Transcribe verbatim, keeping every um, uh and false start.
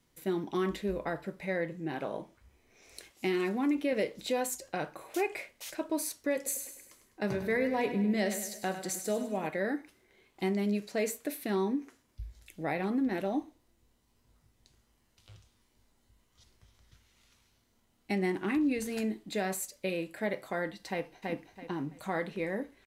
film onto our prepared metal. And I want to give it just a quick couple spritz of a very light mist of distilled water, and then you place the film right on the metal. And then I'm using just a credit card type type um, card here.